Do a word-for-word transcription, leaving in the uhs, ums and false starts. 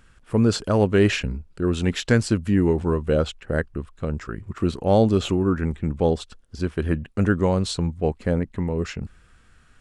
From this elevation, there was an extensive view over a vast tract of country, which was all disordered and convulsed, as if it had undergone some volcanic commotion.